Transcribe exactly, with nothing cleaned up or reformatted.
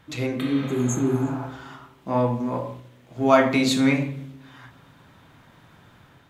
Thank you, thank you, uh, who are teach me